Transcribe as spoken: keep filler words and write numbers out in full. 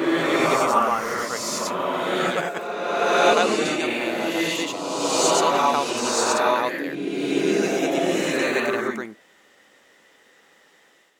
By limiting up his vision, he saw how Calvin's was still out there. He didn't think that could ever bring